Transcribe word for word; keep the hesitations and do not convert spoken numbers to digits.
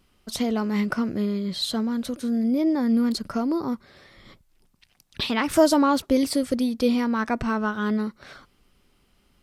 og taler om, at han kom i sommeren to tusind nitten, og nu er han så kommet, og han har ikke fået så meget spilletid, fordi det her makkerpar Varane